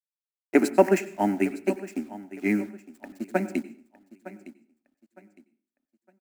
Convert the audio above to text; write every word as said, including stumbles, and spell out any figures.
It was published on the June twenty twenty.